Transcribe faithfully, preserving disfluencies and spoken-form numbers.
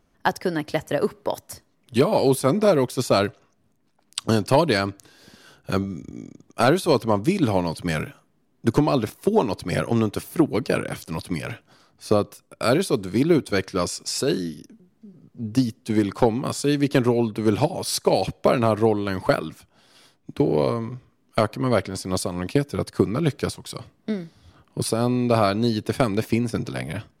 att kunna klättra uppåt. Ja, och sen där också så här, ta det. Är det så att man vill ha något mer, du kommer aldrig få något mer om du inte frågar efter något mer. Så att är det så att du vill utvecklas, säg dit du vill komma, säg vilken roll du vill ha, skapa den här rollen själv. Då ökar man verkligen sina sannolikheter att kunna lyckas också. Mm. Och sen det här nio till fem, det finns inte längre.